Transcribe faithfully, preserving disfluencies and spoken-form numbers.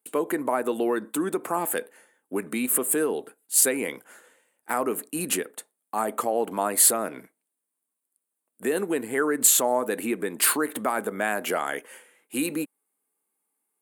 spoken by the Lord through the prophet would be fulfilled, saying, "Out of Egypt I called my son." Then when Herod saw that he had been tricked by the Magi, he became